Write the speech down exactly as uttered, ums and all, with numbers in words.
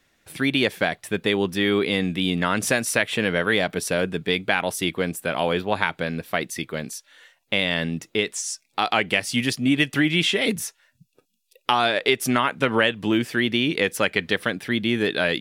three D effect that they will do in the nonsense section of every episode, the big battle sequence that always will happen, the fight sequence. And it's, uh, I guess you just needed three D shades. Uh, it's not the red blue three D. It's like a different three D that uh,